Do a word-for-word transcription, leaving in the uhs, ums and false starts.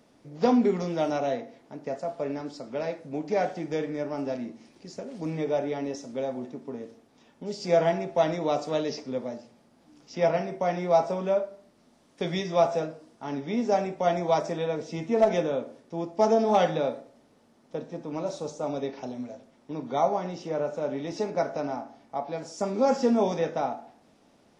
एकदम बिघडून जाणार आहे आणि त्याचा परिणाम सगळा एक मोठी आर्थिक दरी निर्माण झाली की सगळं गुन्हेगारी आणि सगळ्या गोष्टी पुढे येतात. म्हणून शहरांनी पाणी वाचवायला शिकलं पाहिजे. शहरांनी पाणी वाचवलं तर वीज वाचल आणि वीज आणि पाणी वाचलेलं शेतीला गेलं तर उत्पादन वाढलं तर ते तुम्हाला स्वस्तामध्ये खायला मिळालं. म्हणून गाव आणि शहराचं रिलेशन करताना आपल्याला संघर्ष न होऊ देता